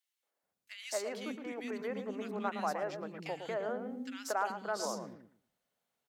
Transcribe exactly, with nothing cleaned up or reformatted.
É isso que o primeiro domingo na quaresma de qualquer ano traz para nós.